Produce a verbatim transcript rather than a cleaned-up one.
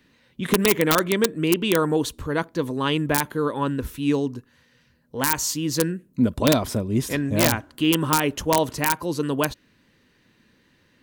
You can make an argument, maybe our most productive linebacker on the field last season. In the playoffs, at least. And, yeah, yeah game-high twelve tackles in the West.